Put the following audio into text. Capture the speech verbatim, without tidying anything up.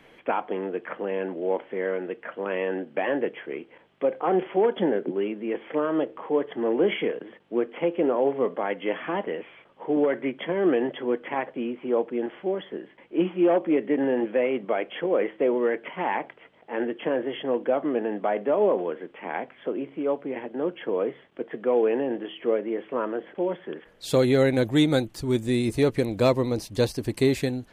stopping the clan warfare and the clan banditry. But unfortunately, the Islamic court's militias were taken over by jihadists who were determined to attack the Ethiopian forces. Ethiopia didn't invade by choice. They were attacked, and the transitional government in Baidoa was attacked, so Ethiopia had no choice but to go in and destroy the Islamist forces. So you're in agreement with the Ethiopian government's justification